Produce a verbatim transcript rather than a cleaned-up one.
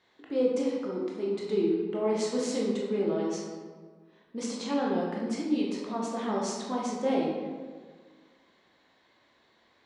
It would be a difficult thing to do, Doris was soon to realise. Mister Challoner continued to pass the house twice a day.